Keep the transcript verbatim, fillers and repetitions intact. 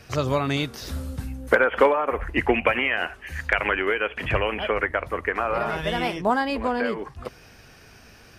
Bona nit. Pere Escobar i companyia. Carme Lloberes, Pitxa Alonso, Ricard Torquemada. Bona nit, bona nit.